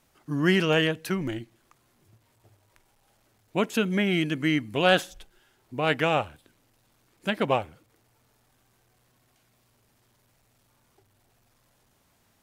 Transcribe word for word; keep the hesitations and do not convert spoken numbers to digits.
relay it to me. What's it mean to be blessed by God? Think about it.